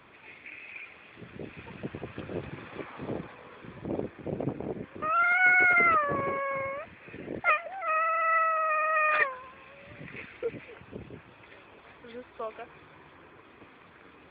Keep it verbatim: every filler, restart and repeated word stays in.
Жестоко.